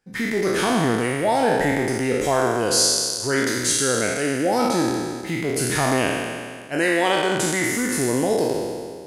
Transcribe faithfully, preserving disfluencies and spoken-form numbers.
people to come here. They wanted people to be a part of this great experiment. They wanted people to come in, and they wanted them to be fruitful and multiple.